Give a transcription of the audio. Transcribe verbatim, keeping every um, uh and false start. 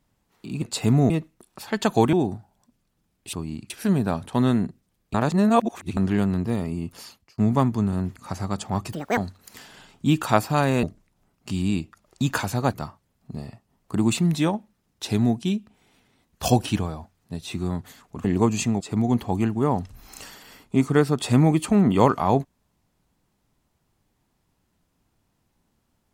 이게 제목이 살짝 어려워 싶습니다. 저는 나라시는 하고 안 들렸는데 이 중후반부는 가사가 정확히 들렸고요. 이 가사의 이, 이 가사가 있다. 네. 그리고 심지어 제목이 더 길어요. 네, 지금 우리가 읽어주신 거 제목은 더 길고요. 이 그래서 제목이 총 열아홉